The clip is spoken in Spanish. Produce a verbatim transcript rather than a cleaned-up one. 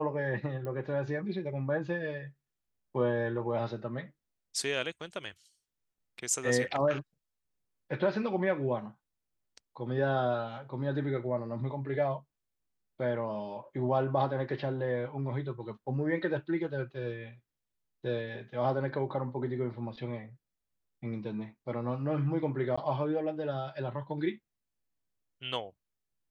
lo que, lo que estoy haciendo y si te convence, pues lo puedes hacer también. Sí, dale, cuéntame. ¿Qué estás Eh, haciendo? a ver, estoy haciendo comida cubana, comida, comida típica cubana, no es muy complicado, pero igual vas a tener que echarle un ojito porque por muy bien que te explique, te, te, te- te vas a tener que buscar un poquitico de información en, en internet, pero no, no es muy complicado. ¿Has oído hablar del el arroz con gris? No.